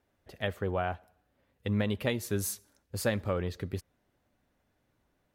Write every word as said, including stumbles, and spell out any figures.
everywhere. In many cases, the same ponies could be